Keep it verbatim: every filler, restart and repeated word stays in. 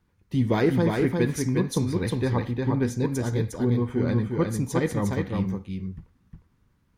Die Wi-Fi-Frequenzen-Nutzungsrechte hat die Bundesnetzagentur nur für einen kurzen Zeitraum vergeben.